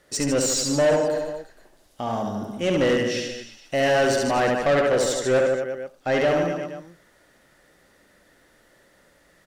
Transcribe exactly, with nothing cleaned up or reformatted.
using the smoke um, image as my particle strip item.